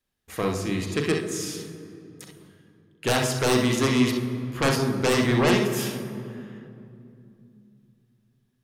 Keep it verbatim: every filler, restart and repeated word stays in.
Francie's tickets, Gas Baby Ziggy's present baby weight,